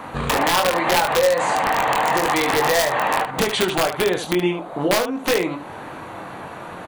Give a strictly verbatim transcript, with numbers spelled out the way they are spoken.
And now that we got this, it's going to be a good day. Pictures like this, meaning one thing